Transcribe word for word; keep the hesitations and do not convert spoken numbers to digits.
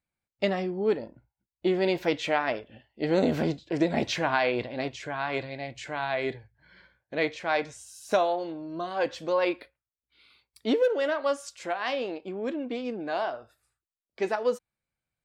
And I wouldn't. Even if I tried. Even if I... Then I tried, and I tried, and I tried. And I tried so much, but like... Even when I was trying, it wouldn't be enough. Because I was